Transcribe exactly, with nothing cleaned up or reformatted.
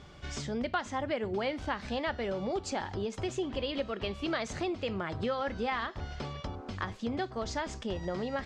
Son de pasar vergüenza ajena, pero mucha. Y este es increíble porque encima es gente mayor ya, haciendo cosas que no me imagino.